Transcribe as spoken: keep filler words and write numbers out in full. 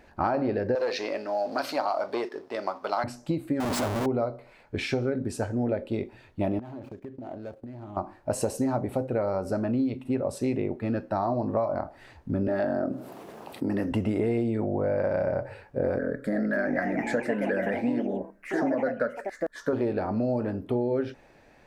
عالية لدرجة انه ما في عقبات قدامك، بالعكس كيف فيهم يسهلوا لك الشغل بيسهلوا لك. يعني نحن شركتنا ألفناها أسسناها بفترة زمنية كتير قصيرة، وكانت تعاون رائع من من الدي دي اي، وكان يعني بشكل رهيب، وشو ما بدك تشتغل عمول انتاج